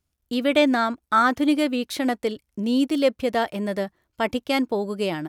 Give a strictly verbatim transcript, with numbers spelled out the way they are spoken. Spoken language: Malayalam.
ഇവിടെ നാം ആധുനിക വീക്ഷണത്തിൽ നീതിലഭ്യത എന്നത് പഠിക്കാൻ പോകുകയാണ്.